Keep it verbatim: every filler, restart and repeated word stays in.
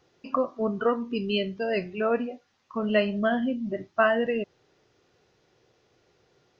un rompimiento de gloria con la imagen del Padre